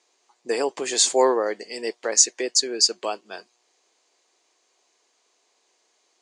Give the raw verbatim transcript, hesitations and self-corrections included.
The hill pushes forward in a precipitous abutment.